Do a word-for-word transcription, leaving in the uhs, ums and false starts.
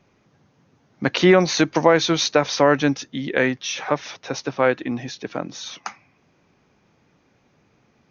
McKeon's supervisor, Staff Sergeant E. H. Huff, testified in his defense.